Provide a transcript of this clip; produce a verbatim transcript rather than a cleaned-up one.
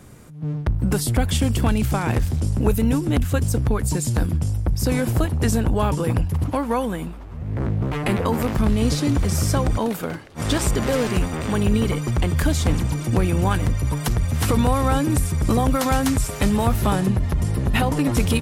The Structure twenty-five, with a new midfoot support system, so your foot isn't wobbling or rolling. And overpronation is so over. Just stability when you need it, and cushion where you want it. For more runs, longer runs, and more fun, helping to keep